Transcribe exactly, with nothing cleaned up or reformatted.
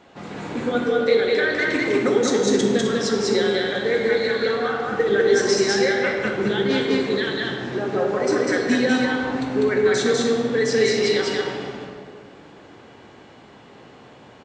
Y cuando el alcalde conoce mucho un tema social, le hablaba de la necesidad de articular y coordinar las labores de alcaldía, gobernación, presidencia,